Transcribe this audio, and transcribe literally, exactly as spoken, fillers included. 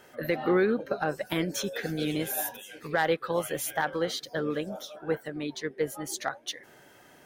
The group of anti-communist radicals established a link with a major business structure.